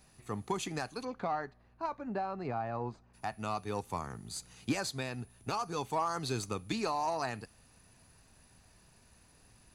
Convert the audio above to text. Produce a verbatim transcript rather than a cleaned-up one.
from pushing that little cart up and down the aisles at Nob Hill Farms. Yes, men, Nob Hill Farms is the be-all and